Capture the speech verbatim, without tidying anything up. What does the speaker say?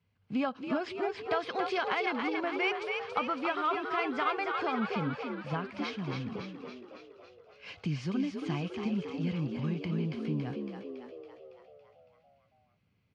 Wir möchten, dass uns hier eine Blume wächst, aber wir haben kein Samenkörnchen, sagte Schlange. Die Sonne zeigte mit ihrem goldenen Finger.